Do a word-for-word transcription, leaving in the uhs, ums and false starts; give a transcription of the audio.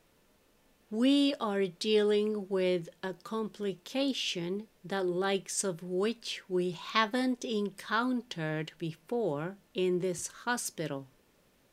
We are dealing with a complication the likes of which we haven't encountered before in this hospital.